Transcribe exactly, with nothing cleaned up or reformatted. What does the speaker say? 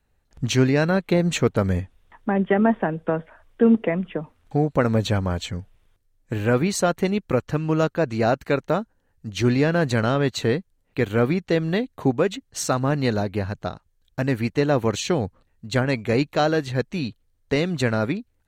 જુલિયાના, કેમ છો તમે? મજામાં સંતોષ, તું કેમ છો? હું પણ મજામાં છું. રવિ સાથેની પ્રથમ મુલાકાત યાદ કરતા જુલિયાના જણાવે છે કે રવિ તેમને ખૂબ જ સામાન્ય લાગ્યા હતા અને વીતેલા વર્ષો જાણે ગઈકાલ જ હતી તેમ જણાવી